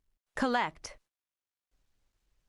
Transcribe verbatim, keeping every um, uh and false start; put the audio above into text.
collect,